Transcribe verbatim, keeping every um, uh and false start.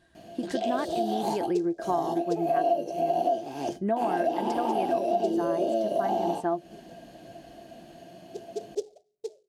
He could not immediately recall what had happened to him, nor until he had opened his eyes to find himself